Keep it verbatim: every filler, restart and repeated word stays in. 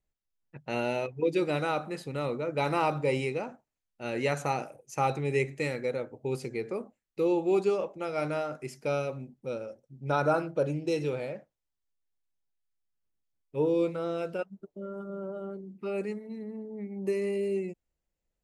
अ, वो जो गाना आपने सुना होगा, गाना आप गाइएगा, अ, या सा, साथ में देखते हैं अगर अब हो सके तो तो वो जो अपना गाना इसका, अ, नादान परिंदे जो है, ओ नादान परिंदे,